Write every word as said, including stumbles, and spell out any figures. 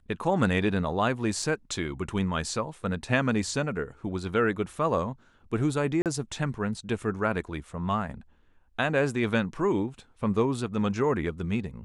It culminated in a lively set-to between myself and a Tammany senator who was a very good fellow, but whose ideas of temperance differed radically from mine, and as the event proved, from those of the majority of the meeting.